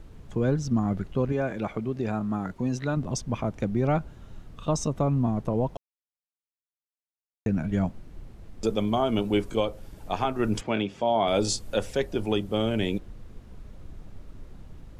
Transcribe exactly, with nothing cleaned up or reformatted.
ويلز مع فيكتوريا إلى حدودها مع كوينزلاند أصبحت كبيرة، خاصة مع توقع اليوم. At the moment we've got one hundred twenty fires effectively burning